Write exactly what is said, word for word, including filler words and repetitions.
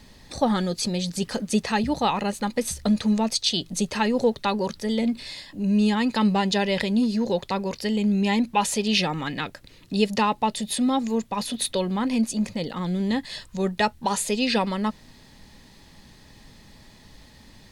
Խոհանոցի մեջ ձիթայուղը առանձնապես ընդունված չի, ձիթայուղ օգտագործել են միայն կամ բանջարեղենի յուղ օգտագործել են միայն պասերի ժամանակ, եւ դա ապացուցում է, որ պասուց տոլման հենց ինքն էլ անունը, որ դա պասերի ժամանակ